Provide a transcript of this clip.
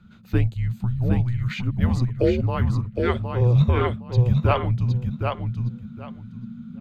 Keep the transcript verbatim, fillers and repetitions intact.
Thank you for your Thank leadership. You it was an all-nighter, all-nighter, yeah. uh, yeah. to get that one to the, get that one to the, get that one to the.